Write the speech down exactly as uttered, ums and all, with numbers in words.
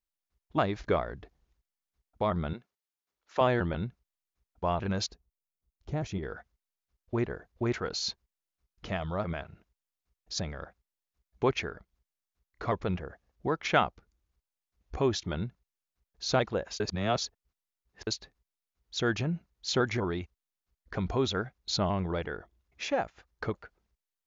lifeguard, barman, fireman, botanist, cashier, waiter, waitress, cameraman, singer, butcher, carpenter, workshop, postman, cyclist, surgeon, surgery, composer, songwriter, chef, cook,